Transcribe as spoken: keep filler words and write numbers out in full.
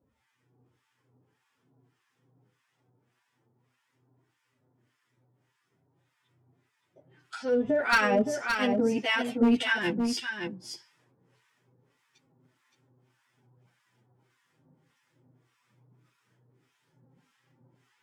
Close your eyes, Close your eyes and breathe out three times. Three times.